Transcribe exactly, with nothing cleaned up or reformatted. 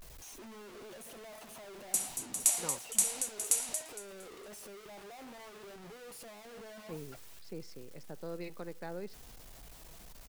Es que me hace falta. No. Que estoy hablando y en bus o algo. Sí, sí, sí, está todo bien conectado y